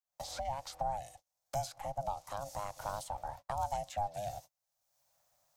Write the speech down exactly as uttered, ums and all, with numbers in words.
C X three. This capable compact crossover elevates your view.